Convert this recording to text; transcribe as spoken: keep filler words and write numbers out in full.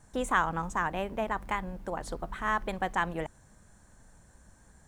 พี่สาวน้องสาวได้ได้รับการตรวจสุขภาพเป็นประจำอยู่แล้ว